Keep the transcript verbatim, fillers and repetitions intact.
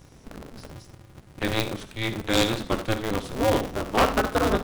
यानी उसकी इंटेलिजेंस बढ़ता भी हो सकता है, बहुत बढ़ता है